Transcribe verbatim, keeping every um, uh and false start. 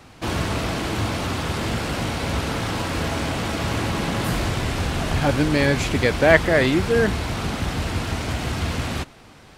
Haven't managed to get that guy either.